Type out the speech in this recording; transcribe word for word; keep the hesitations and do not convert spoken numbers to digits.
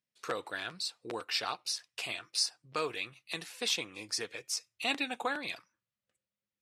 programs, workshops, camps, boating and fishing exhibits, and an aquarium.